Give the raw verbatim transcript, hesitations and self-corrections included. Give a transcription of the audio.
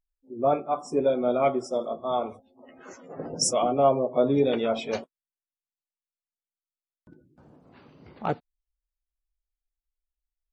لن أغسل ملابس الآن، سأنام قليلا يا شيخ.